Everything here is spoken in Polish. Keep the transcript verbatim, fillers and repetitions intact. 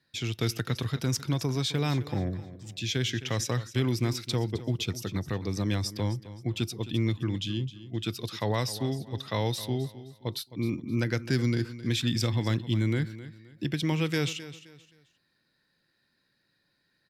Myślę, że to jest taka trochę tęsknota za sielanką. W dzisiejszych czasach wielu z nas chciałoby uciec tak naprawdę za miasto, uciec od innych ludzi, uciec od hałasu, od chaosu, od negatywnych myśli i zachowań innych. I być może, wiesz,